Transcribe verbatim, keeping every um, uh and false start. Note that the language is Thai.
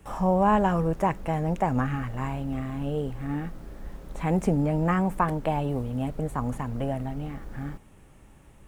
เพราะว่าเรารู้จักกันตั้งแต่มหาลัยไงฮะฉันถึงยังนั่งฟังแกอยู่อย่างเงี้ยเป็นสองสามเดือนแล้วเนี่ยฮะ